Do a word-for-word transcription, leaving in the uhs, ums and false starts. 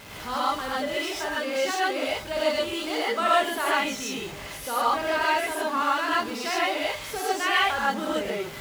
हम अंतरिक्ष अन्वेषण में प्रगति लेल बड़ उत्साहित छी। सब प्रकारक संभावना विषय में सोचनाइ अद्भुत अछि।